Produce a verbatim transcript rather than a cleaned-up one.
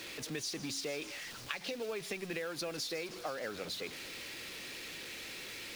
It's Mississippi State. I came away thinking that Arizona State, or Arizona State,